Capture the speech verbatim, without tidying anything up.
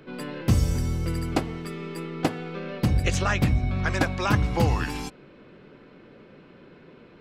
It's like I'm in a black void.